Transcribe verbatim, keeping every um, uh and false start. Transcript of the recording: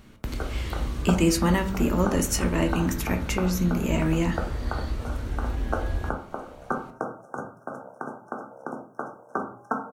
It is one of the oldest surviving structures in the area.